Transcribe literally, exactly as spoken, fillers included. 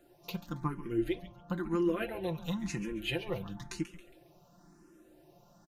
kept the boat moving, but it relied on an engine and generator to keep